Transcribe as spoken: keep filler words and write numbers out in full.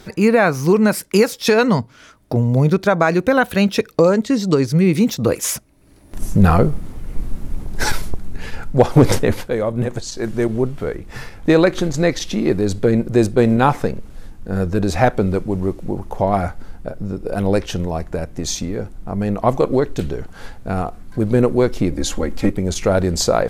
Ir às urnas este ano, com muito trabalho pela frente antes de dois mil e vinte e dois. No. Why would there be? I've never said there would be. The election's next year. There's been there's been nothing uh, that has happened that would re- require uh, the, an election like that this year. I mean, I've got work to do. Uh, we've been at work here this week, keeping Australians safe.